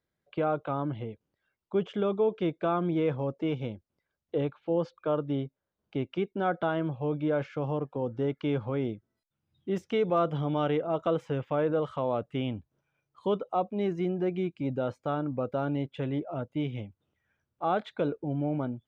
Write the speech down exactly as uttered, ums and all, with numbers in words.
क्या काम है। कुछ लोगों के काम ये होते हैं। एक पोस्ट कर दी कि कितना टाइम हो गया शोहर को देखे हुए। इसके बाद हमारी अक़ल से फ़ायदा ख़वातीन ख़ुद अपनी ज़िंदगी की दास्तान बताने चली आती हैं। आजकल उमूमन